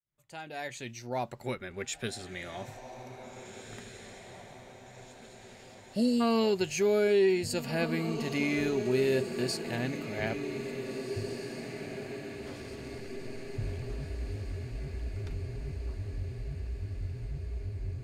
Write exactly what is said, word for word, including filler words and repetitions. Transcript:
Time to actually drop equipment, which pisses me off. Oh, the joys of having to deal with this kind of crap.